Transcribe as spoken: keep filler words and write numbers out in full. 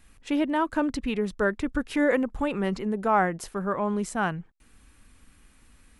She had now come to Petersburg to procure an appointment in the Guards for her only son.